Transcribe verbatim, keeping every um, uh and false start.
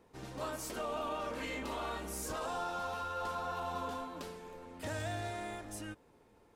One story, one song.